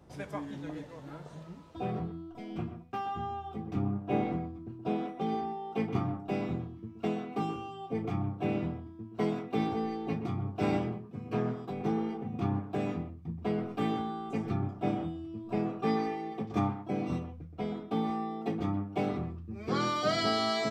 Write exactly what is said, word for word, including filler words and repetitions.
C'est parti,